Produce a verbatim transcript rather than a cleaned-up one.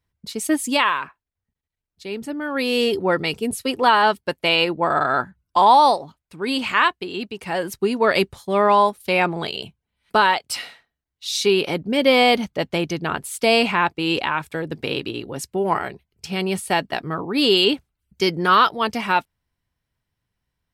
She says, yeah, James and Marie were making sweet love, but they were all three happy because we were a plural family. But she admitted that they did not stay happy after the baby was born. Tanya said that Marie did not want to have